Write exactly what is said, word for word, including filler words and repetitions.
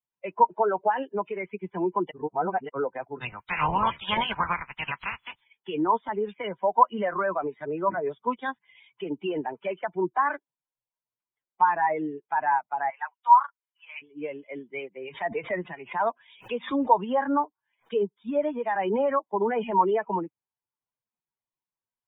Eh, con, con lo cual, no quiere decir que esté muy contento con lo que ha ocurrido. Pero uno tiene, y vuelvo a repetir la frase, que no salirse de foco, y le ruego a mis amigos radioescuchas que entiendan que hay que apuntar para el para para el autor y el, y el, el de, de, esa, de ese desalizado, que es un gobierno que quiere llegar a enero con una hegemonía comunitaria.